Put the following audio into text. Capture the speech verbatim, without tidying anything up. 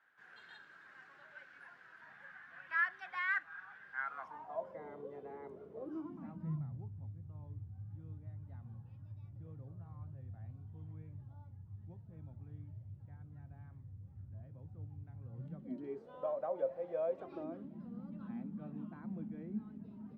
Cam nha Đam. Cam là sinh tố cam nha Đam. Sau khi mà quất một cái tô dưa gan dầm chưa đủ no thì bạn Phương Nguyên quất thêm một ly cam nha Đam để bổ sung năng lượng cho kỳ thi đấu vật thế giới sắp tới. Hạng cân tám mươi ki lô gam.